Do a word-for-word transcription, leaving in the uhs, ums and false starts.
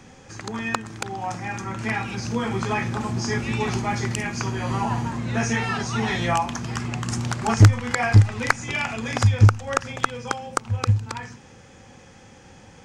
Gwen for Hamburger Camp. Miss Gwen, would you like to come up and say a few words about your camp so they'll know? Let's hear from Miss Gwen, y'all. Once again, we got Alicia. Alicia is fourteen years old.